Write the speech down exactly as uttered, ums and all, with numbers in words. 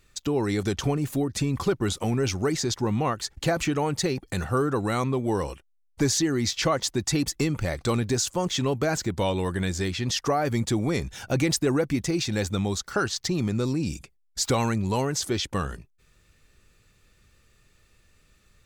Story of the twenty fourteen Clippers owner's racist remarks captured on tape and heard around the world. The series charts the tape's impact on a dysfunctional basketball organization striving to win against their reputation as the most cursed team in the league. Starring Lawrence Fishburne.